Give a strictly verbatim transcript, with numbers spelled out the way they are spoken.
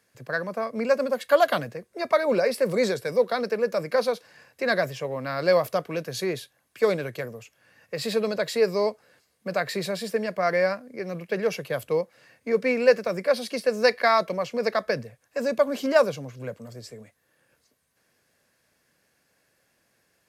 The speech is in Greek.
Τι πράγματα, μιλάτε μεταξύ. Καλά κάνετε. Μια παρεούλα. Είστε, βρίζεστε εδώ, κάνετε, λέτε τα δικά σας. Τι να κάθισω εγώ, να λέω αυτά που λέτε εσείς. Ποιο είναι το κέρδος? Εσείς εντωμεταξύ εδώ, μεταξύ σας, είστε μια παρέα, για να το τελειώσω και αυτό, οι οποίοι λέτε τα δικά σας και είστε δέκα άτομα, ας πούμε δεκαπέντε. Εδώ υπάρχουν χιλιάδες όμως που βλέπουν αυτή τη στιγμή.